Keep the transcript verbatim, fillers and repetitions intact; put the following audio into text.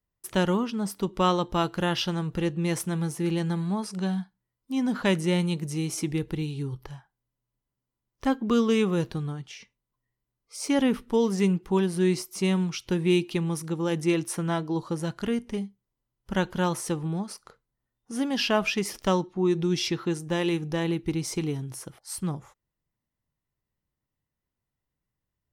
осторожно ступала по окрашенным предместным извилинам мозга, не находя нигде себе приюта. Так было и в эту ночь. Серый вполдень, пользуясь тем, что веки мозговладельца наглухо закрыты, прокрался в мозг, замешавшись в толпу идущих из дали в дали переселенцев, снов.